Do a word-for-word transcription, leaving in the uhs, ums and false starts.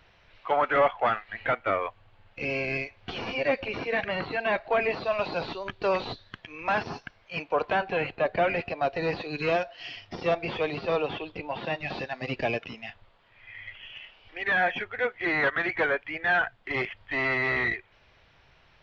¿Cómo te va, Juan? Encantado. Eh, quisiera que hicieras mención a cuáles son los asuntos más importantes, destacables, que en materia de seguridad se han visualizado en los últimos años en América Latina. Mira, yo creo que América Latina este,